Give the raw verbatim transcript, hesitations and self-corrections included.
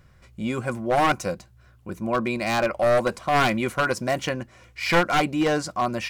you have wanted, with more being added all the time. You've heard us mention shirt ideas on the